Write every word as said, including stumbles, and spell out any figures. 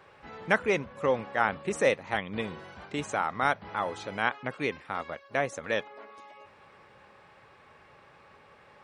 นักเรียนโครงการพิเศษแห่งหนึ่งที่สามารถเอาชนะนักเรียนฮาร์วาร์ดได้สำเร็จ